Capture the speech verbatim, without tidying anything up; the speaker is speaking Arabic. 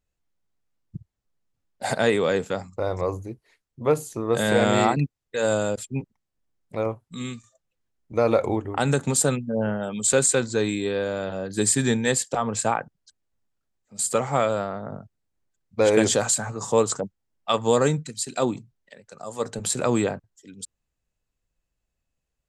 ايوه ايوه فاهم. فاهم قصدي؟ بس بس آه يعني. عندك آه في اه. مم. لا لا، قول قول. عندك مثلا آه، مسلسل زي آه زي سيد الناس بتاع عمرو سعد. الصراحه آه، ده مش ايه؟ كانش احسن حاجه خالص، كان افورين تمثيل قوي، يعني كان افور تمثيل قوي يعني في المسلسل.